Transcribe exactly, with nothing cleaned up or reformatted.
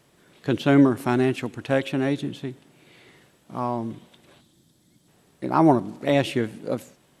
Consumer Financial Protection Agency. Um, and I want to ask you a, a